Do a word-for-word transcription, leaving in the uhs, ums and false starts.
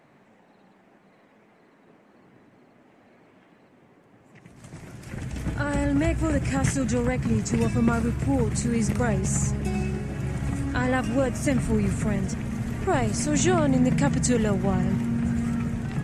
I'll make for the castle directly to offer my report to His Grace. I'll have word sent for you, friend. Pray, sojourn in the capital a while.